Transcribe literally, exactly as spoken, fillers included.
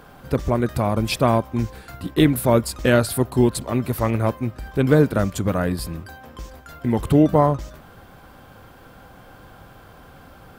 der planetaren Staaten, die ebenfalls erst vor kurzem angefangen hatten, den Weltraum zu bereisen. Im Oktober